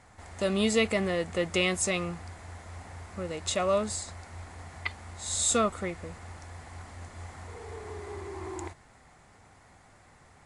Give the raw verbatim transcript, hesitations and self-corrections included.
the music and the, the dancing, what are they, cellos? So creepy.